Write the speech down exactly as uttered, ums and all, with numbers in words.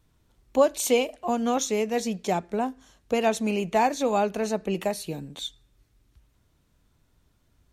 Pot ser o no ser desitjable per als militars o altres aplicacions.